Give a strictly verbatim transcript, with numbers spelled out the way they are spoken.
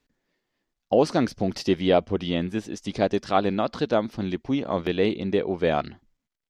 Ausgangspunkt der Via Podiensis ist die Kathedrale Notre-Dame von Le Puy-en-Velay in der Auvergne.